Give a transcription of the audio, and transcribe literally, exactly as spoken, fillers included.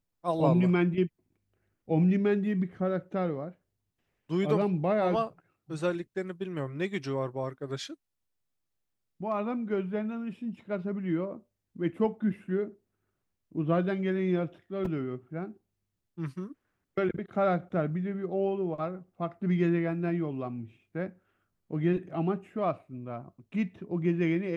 Allah Allah. Omni-Man diye, Omni-Man diye bir karakter var. Duydum Adam bayağı, ama özelliklerini bilmiyorum. Ne gücü var bu arkadaşın? bu adam gözlerinden ışın çıkartabiliyor ve çok güçlü. Uzaydan gelen yaratıkları dövüyor falan. Hı hı. Böyle bir karakter. Bir de bir oğlu var. Farklı bir gezegenden yollanmış işte. O ge- amaç şu aslında. Git o gezegeni